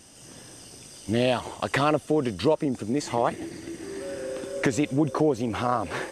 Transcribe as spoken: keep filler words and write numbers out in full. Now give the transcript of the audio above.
Now, I can't afford to drop him from this height because it would cause him harm.